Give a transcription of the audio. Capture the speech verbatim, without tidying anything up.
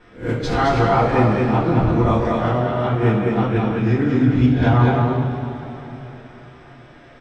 Times where I've been, I've been put up, I've been, I've been literally beat down.